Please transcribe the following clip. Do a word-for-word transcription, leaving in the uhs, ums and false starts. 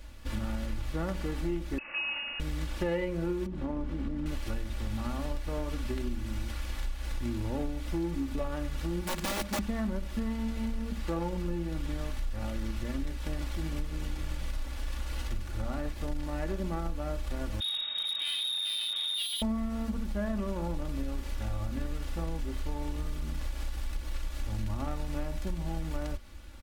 My sympathy could saying who knows in the place where my heart ought to be. You old fool, you blind fool, you black you cannot see. It's only a milk cow you're gonna send to me. To Christ almighty, the mile I travel. With a saddle on a milk cow I never saw before. So my old man come home last